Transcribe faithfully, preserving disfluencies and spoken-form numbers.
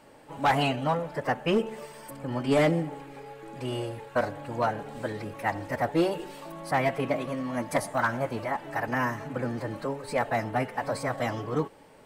Umpamanya nol, tetapi kemudian diperjualbelikan. Tetapi saya tidak ingin mengejudge orangnya, tidak, karena belum tentu siapa yang baik atau siapa yang buruk.